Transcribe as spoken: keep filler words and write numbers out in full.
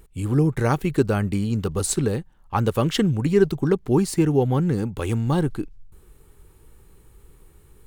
இவ்ளோ டிராஃபிக்க தாண்டி இந்த பஸ்ஸுல அந்த ஃபங்க்ஷன் முடியறதுக்குள்ள போய் சேருவோமான்னு பயமா இருக்கு.